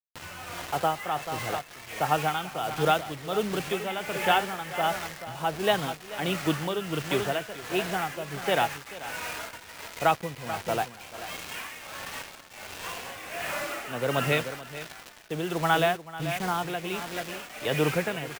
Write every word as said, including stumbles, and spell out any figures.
आता प्राप्त झाला। सहा जणांचा धुरात गुदमरून मृत्यू झाला तर चार जणांचा भाजल्यानं आणि गुदमरून मृत्यू झाला तर एक जणांचा भिसेरा राखून ठेवण्यात आलाय। नगरमध्ये सिव्हिल रुग्णालयात भीषण आग लागली। या दुर्घटनेत